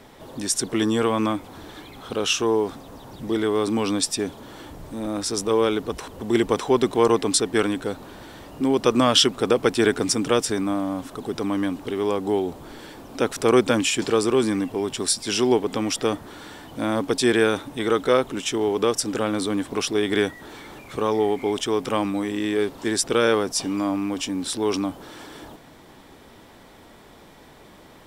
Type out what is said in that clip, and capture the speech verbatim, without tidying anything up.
дисциплинированно, хорошо были возможности, создавали, были подходы к воротам соперника. Ну вот одна ошибка, да, потеря концентрации на, в какой-то момент привела к голу. Так, второй тайм чуть-чуть разрозненный получился, тяжело, потому что э, потеря игрока ключевого, да, в центральной зоне в прошлой игре Фролова получила травму, и перестраивать нам очень сложно.